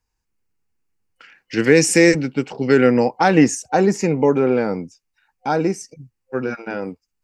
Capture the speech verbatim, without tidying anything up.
Je vais essayer de te trouver le nom. Alice. Alice in Borderland. Alice in Borderland.